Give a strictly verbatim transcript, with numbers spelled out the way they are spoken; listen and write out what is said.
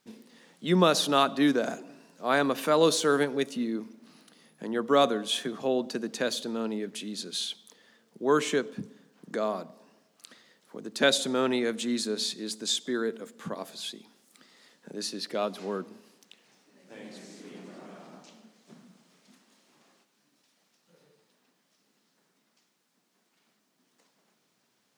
You must not do that. I am a fellow servant with you and your brothers who hold to the testimony of Jesus. Worship God. For the testimony of Jesus is the spirit of prophecy. Now, this is God's word. Thanks be to God.